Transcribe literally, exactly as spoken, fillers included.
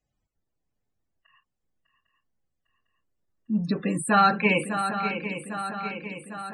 Yo pensaba que, pensaba que, pensaba que, pensaba que